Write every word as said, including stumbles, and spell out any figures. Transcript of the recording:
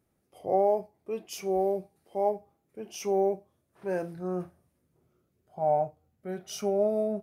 Paw Patrol, Paw Patrol, men her. Paw Patrol.